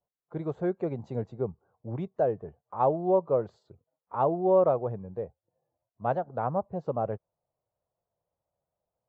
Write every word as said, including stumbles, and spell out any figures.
그리고 소유격인 징을 지금 우리 딸들, our girls, our라고 했는데 만약 남 앞에서 말을